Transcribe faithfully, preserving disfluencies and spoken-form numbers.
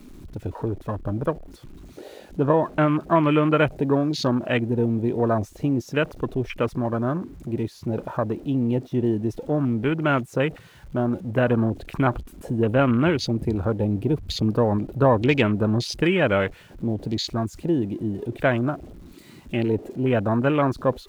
för skjutvapenbrott. Det var en annorlunda rättegång som ägde rum vid Ålands tingsrätt på torsdagsmorgonen. Grissner hade inget juridiskt ombud med sig, men däremot knappt tio vänner som tillhör den grupp som dagligen demonstrerar mot Rysslands krig i Ukraina. Enligt ledande landskaps-